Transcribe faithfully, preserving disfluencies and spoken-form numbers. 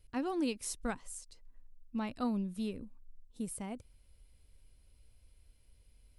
"I've only expressed my own view," he said.